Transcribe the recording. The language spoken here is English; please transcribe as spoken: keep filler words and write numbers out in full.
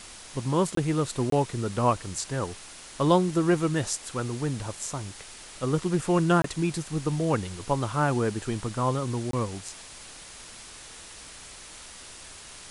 but mostly he loves to walk in the dark and still, along the river mists when the wind hath sunk, a little before night meeteth with the morning upon the highway between Pagana and the worlds.